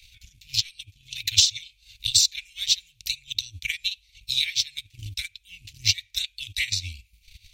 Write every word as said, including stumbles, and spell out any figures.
proposat la publicació els que no hagin obtingut el premi i hagen aportat un projecte o tesi.